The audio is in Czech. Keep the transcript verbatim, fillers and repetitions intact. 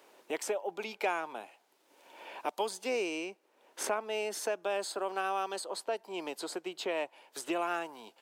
jak se oblíkáme. A později sami sebe srovnáváme s ostatními, co se týče vzdělání,